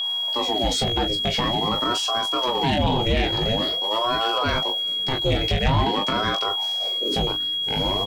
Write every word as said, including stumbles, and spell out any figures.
Adesso diciamo la prossima stagione nuovi anni, nuovo allenato, per cui anche abbiamo imparato, insomma,